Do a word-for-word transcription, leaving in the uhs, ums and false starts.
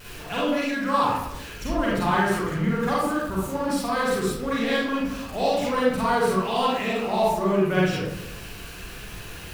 Elevate your drive. Touring tires for commuter comfort, performance tires for sporty handling, all-terrain tires for on- and off-road adventure.